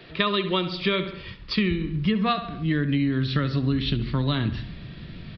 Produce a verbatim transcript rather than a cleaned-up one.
Kelly once joked to give up your New Year's resolution for Lent.